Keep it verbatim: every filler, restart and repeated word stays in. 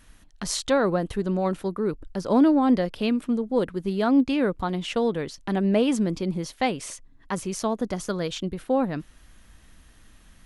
A stir went through the mournful group as Onawandah came from the wood with a young deer upon his shoulders and amazement in his face as he saw the desolation before him.